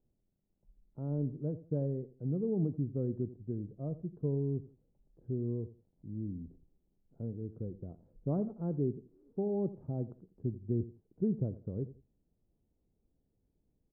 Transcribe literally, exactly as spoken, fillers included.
And let's say another one which is very good to do is articles to read. And I'm going to create that. So I've added four tags to this, three tags, sorry.